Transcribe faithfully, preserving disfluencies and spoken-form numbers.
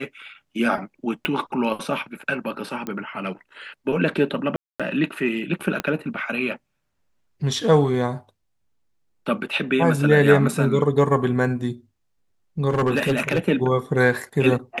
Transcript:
يعني وتاكله يا صاحبي في قلبك يا صاحبي من حلاوته. بقول لك ايه، طب لا بقى، ليك في ليك في الاكلات البحريه؟ مش قوي يعني. طب بتحب ايه عايز مثلا ليه ليه يعني مثلا مثلا؟ جرب جرب المندي، جرب لا الكبسة اللي الاكلات الب... جواها فراخ ال... كده.